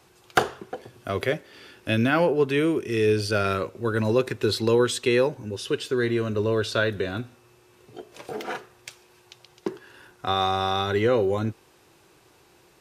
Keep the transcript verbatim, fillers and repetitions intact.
Okay, and now what we'll do is uh, we're going to look at this lower scale, and we'll switch the radio into lower sideband. Audio one.